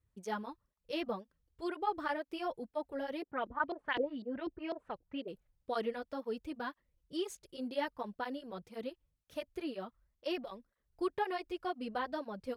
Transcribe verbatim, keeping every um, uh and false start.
ନିଜାମ ଏବଂ ପୂର୍ବ ଭାରତୀୟ ଉପକୂଳରେ ପ୍ରଭାବଶାଳୀ ୟୁରୋପୀୟ ଶକ୍ତିରେ ପରିଣତ ହୋଇଥିବା ଇଷ୍ଟ ଇଣ୍ଡିଆ କମ୍ପାନୀ ମଧ୍ୟରେ କ୍ଷେତ୍ରୀୟ ଏବଂ କୂଟନୈତିକ ବିବାଦ ମଧ୍ୟକୁ